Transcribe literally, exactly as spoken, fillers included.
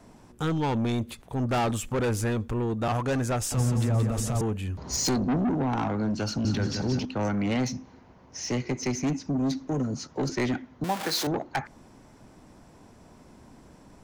anualmente com dados, por exemplo, da Organização Mundial da Saúde? Segundo a Organização Mundial da Saúde, que é a O M S, cerca de seiscentos milhões por ano, ou seja, uma pessoa a